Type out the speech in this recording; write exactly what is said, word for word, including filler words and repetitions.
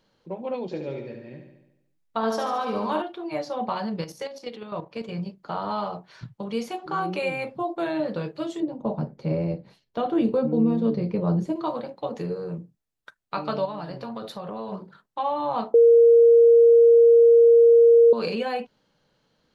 그런 거라고 생각이 되네. 맞아. 영화를 통해서 많은 메시지를 얻게 되니까 우리 생각의 음, 폭을 넓혀주는 것 같아. 나도 이걸 보면서 음, 되게 많은 생각을 했거든. 아까 너가 음, 말했던 것처럼, 아, 에이아이